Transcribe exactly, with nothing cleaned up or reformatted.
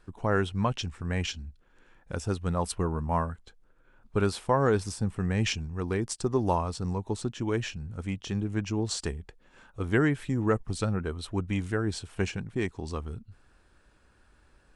requires much information, as has been elsewhere remarked, but as far as this information relates to the laws and local situation of each individual state, a very few representatives would be very sufficient vehicles of it.